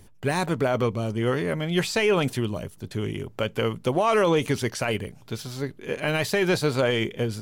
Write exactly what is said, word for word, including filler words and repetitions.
blah, blah, blah, blah, blah. I mean, you're sailing through life, the two of you. But the the water leak is exciting. This is, a, and I say this as a as